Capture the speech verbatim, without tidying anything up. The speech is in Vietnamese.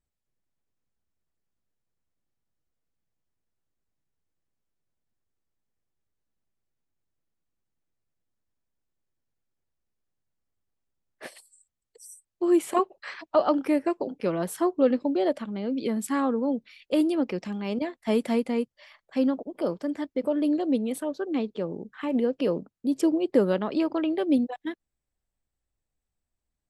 Ôi sốc. Ông, ông kia các cũng kiểu là sốc luôn, không biết là thằng này nó bị làm sao đúng không. Ê nhưng mà kiểu thằng này nhá, thấy thấy thấy thấy nó cũng kiểu thân thân với con Linh lớp mình ấy, sau suốt ngày kiểu hai đứa kiểu đi chung ý, tưởng là nó yêu con Linh lớp mình mà.